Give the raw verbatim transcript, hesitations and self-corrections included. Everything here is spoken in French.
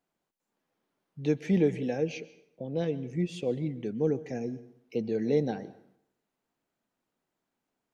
Depuis le village, on a une vue sur l'île de Molokai et de Lanai.